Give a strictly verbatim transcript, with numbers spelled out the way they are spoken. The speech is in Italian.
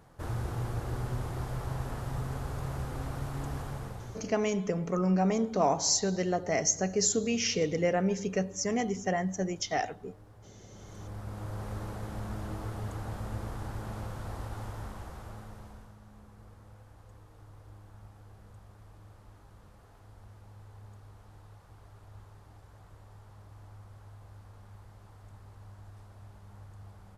Praticamente un prolungamento osseo della testa che subisce delle ramificazioni a differenza dei cervi.